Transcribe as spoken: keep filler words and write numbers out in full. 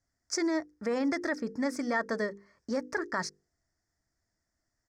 അച്ഛന് വേണ്ടത്ര ഫിറ്റ്നസ് ഇല്ലാത്തത് എത്ര കഷ്ട